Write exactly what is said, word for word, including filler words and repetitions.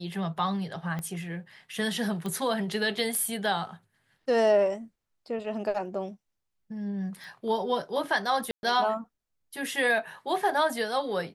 这么帮你的话，其实真的是很不错，很值得珍惜的。对，就是很感动。嗯，我我我反倒觉得，你呢？就是我反倒觉得我